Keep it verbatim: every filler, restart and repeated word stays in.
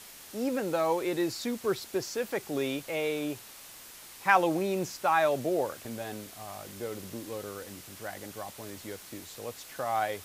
even though it is super specifically a Halloween style board. And then uh, go to the bootloader and you can drag and drop one of these U F twos. So let's try